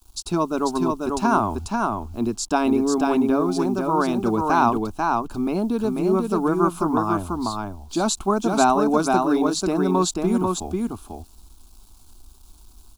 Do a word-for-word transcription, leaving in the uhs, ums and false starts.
hill that overlooked the town, the town, and its dining room windows and the veranda without, without commanded a view of the river for miles, just where the valley was the greenest and the most beautiful.